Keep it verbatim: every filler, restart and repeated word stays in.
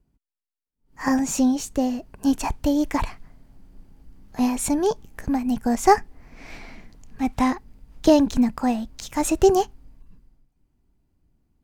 安心して寝ちゃっていいから。おやすみ、くま猫さん。また元気な声聞かせてね。